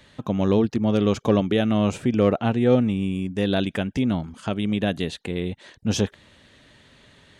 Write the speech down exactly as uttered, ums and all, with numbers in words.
como lo último de los colombianos Philor Arion y del alicantino Javi Miralles, que nos